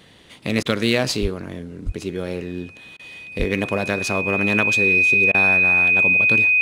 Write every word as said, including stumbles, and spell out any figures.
en estos días y bueno, en principio el, el viernes por la tarde, sábado por la mañana, pues se decidirá la, la convocatoria.